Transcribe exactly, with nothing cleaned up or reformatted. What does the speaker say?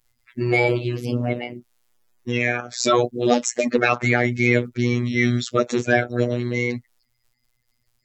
men using women. Yeah, so let's think about the idea of being used. What does that really mean?